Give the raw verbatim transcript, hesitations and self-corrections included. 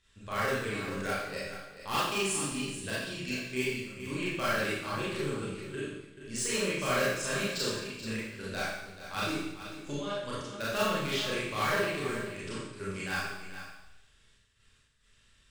பாடல்களில் ஒன்றாக ஆகே சிங்கி lucky Dipke duet பாடலை அமைக்க வேண்டும் என்று இசையமைப்பாளர் சனி சௌத்ரி நினைத்திருந்தார். அதில் குமார் மற்றும் லதா மங்கேஷ்கரை பாட வைக்க வேண்டும் என்றும் விரும்பினார்.